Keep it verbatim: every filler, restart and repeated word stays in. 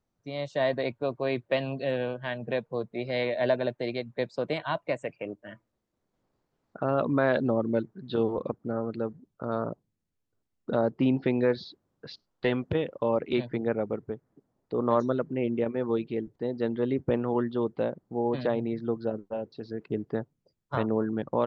हैं शायद, एक कोई पेन हैंड ग्रिप होती है, अलग अलग तरीके के ग्रिप्स होते हैं। आप कैसे खेलते हैं? अ, मैं नॉर्मल जो अपना मतलब अ, अ, तीन फिंगर्स स्टेम पे और एक हम्म। फिंगर रबर पे। तो अच्छा। नॉर्मल अपने इंडिया में वही खेलते हैं जनरली। पेन होल्ड जो होता है वो हम्म हम्म। चाइनीज लोग ज्यादा अच्छे से खेलते हैं। हाँ। पेन होल्ड में। और